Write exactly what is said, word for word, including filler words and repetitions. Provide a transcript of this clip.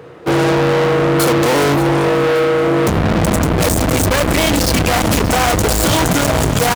Rest in peace, my bitch, she got me by the super.